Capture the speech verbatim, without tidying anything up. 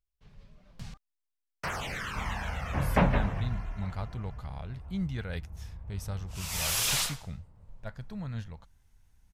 Să vedem prin mâncatul local, indirect, peisajul cultural. Să știi cum. Dacă tu mănânci local,